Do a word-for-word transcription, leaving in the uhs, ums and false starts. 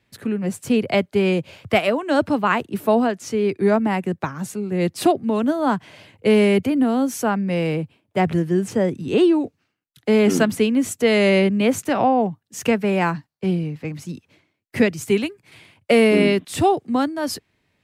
Universitet, at øh, der er jo noget på vej i forhold til øremærket barsel. Øh, to måneder, øh, det er noget, som øh, der er blevet vedtaget i E U, øh, mm. som senest øh, næste år skal være øh, hvad kan man sige, kørt i stilling. Øh, mm. To måneders